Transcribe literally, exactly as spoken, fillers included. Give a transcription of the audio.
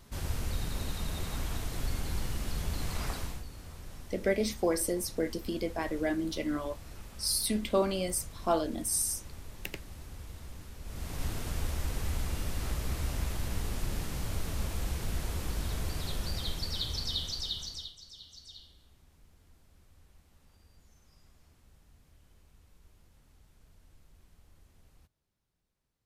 The British forces were defeated by the Roman general Suetonius Paulinus.